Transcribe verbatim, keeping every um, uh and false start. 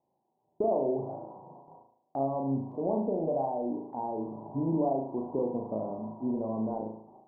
So, um, the one thing that I, I do like with Still Confirmed, even though I'm not a